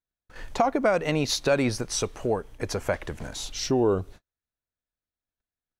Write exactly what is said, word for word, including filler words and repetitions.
Talk about any studies that support its effectiveness. Sure.